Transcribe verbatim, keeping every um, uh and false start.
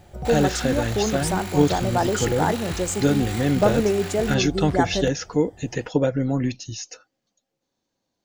को मछलियों को नुकसान पहुंचाने वाले शिकारियों जैसे कि बगुले, जलमुर्गी, ajoutant que Fiesco était probablement luthiste.